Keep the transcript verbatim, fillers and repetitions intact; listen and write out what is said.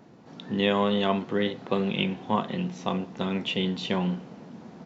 Leo Yambri Png Eng Huat and Sam Tan Chin Siong